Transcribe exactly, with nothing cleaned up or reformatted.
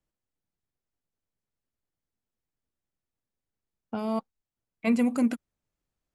اه، انت ممكن